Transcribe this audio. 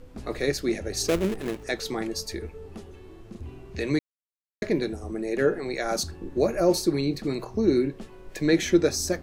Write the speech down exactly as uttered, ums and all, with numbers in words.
Okay, so we have a seven and an x minus two. Then we go to the second denominator and we ask, what else do we need to include to make sure the second